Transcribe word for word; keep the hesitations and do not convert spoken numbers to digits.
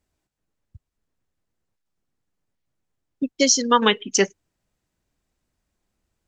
Hiç şaşırmam açıkçası.